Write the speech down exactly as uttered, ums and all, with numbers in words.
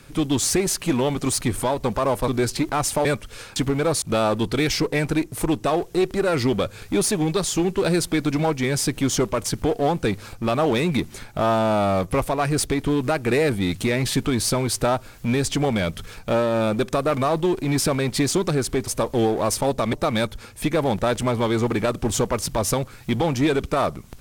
dos seis quilômetros que faltam para o asfalto deste asfaltamento de primeira da, do trecho entre Frutal e Pirajuba. E o segundo assunto é a respeito de uma audiência que o senhor participou ontem lá na U E N G, ah, para falar a respeito da greve que a instituição está neste momento. Ah, deputado Arnaldo, inicialmente esse assunto a respeito do asfaltamento, fique à vontade, mais uma vez obrigado por sua participação e bom dia, deputado.